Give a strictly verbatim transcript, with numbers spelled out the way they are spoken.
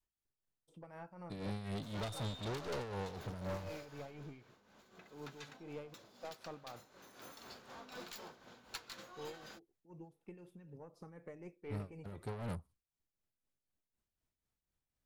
बनाया था ना, ईवा सेंक्लोज रिहाई हुई, तो वो दोस्त की रिहाई पचास साल बाद, तो वो दोस्त के लिए उसने बहुत समय पहले एक पेड़ के नीचे